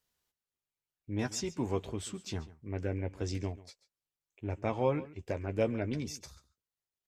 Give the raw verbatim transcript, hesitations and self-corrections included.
Merci pour votre soutien, Madame la présidente. La parole est à Madame la ministre.